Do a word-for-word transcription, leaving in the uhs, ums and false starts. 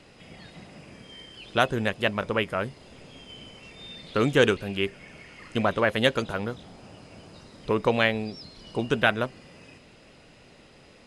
Lá thư nạc danh mà tụi bay cởi. Tưởng chơi được thằng Việt, nhưng mà tụi bay phải nhớ cẩn thận đó. Tụi công an cũng tin ranh lắm.